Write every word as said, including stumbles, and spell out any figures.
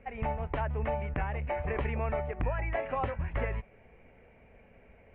In uno stato militare reprimono chi è fuori dal coro.